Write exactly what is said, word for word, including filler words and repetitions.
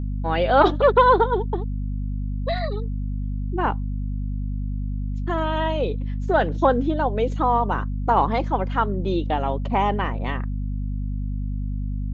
น้อยเออแบบใช่ส่วนคนที่เราไม่ชอบอ่ะต่อให้เขาทำดีกับเราแค่ไหนอ่ะ